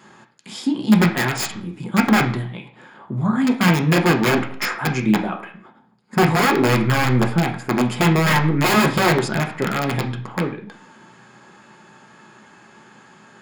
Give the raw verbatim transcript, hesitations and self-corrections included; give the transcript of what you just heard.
He even asked me the other day why I never wrote a tragedy about him, completely ignoring the fact that he came along many years after I had departed.